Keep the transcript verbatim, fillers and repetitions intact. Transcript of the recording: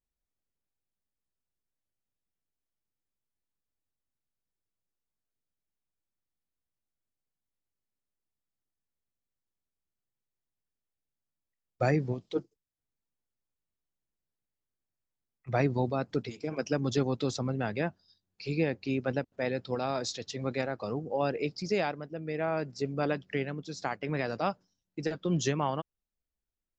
भाई वो तो भाई वो बात तो ठीक है, मतलब मुझे वो तो समझ में आ गया। ठीक है कि मतलब पहले थोड़ा स्ट्रेचिंग वगैरह करूँ। और एक चीज़ है यार, मतलब मेरा जिम वाला ट्रेनर मुझसे स्टार्टिंग में कहता था कि जब तुम जिम आओ ना